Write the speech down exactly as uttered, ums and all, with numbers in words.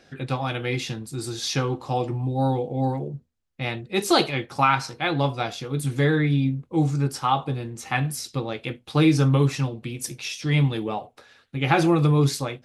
adult animations is a show called Moral Orel. And it's like a classic. I love that show. It's very over the top and intense, but like it plays emotional beats extremely well. Like it has one of the most like